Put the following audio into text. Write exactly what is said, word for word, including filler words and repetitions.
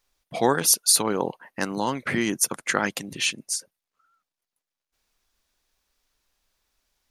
porous soil and long periods of dry conditions.